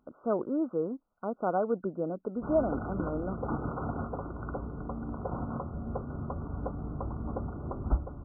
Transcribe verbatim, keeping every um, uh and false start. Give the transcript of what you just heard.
It's so easy, I thought I would begin at the beginning and learn the